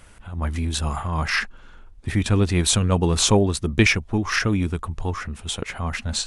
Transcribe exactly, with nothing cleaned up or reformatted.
My views are harsh. The futility of so noble a soul as the bishop will show you the compulsion for such harshness.